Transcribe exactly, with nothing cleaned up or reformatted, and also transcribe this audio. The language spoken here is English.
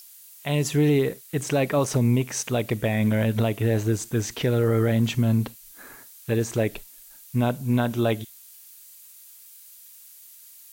And it's really, it's like also mixed like a banger. It like it has this this killer arrangement that is like not not like